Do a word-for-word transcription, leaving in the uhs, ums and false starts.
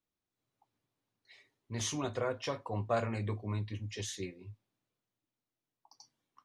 Nessuna traccia compare nei documenti successivi.